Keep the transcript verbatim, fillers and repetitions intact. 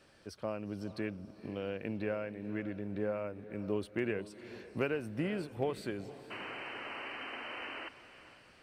Genghis Khan visited uh, India and invaded India in, in those periods, whereas these horses